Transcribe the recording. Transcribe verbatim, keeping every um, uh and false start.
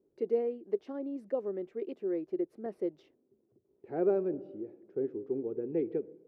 Today, the Chinese government reiterated its message. 台湾问题纯属中国的内政。